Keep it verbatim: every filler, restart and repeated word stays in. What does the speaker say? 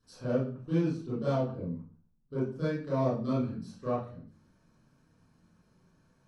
had fizzed about him, but thank God none had struck him.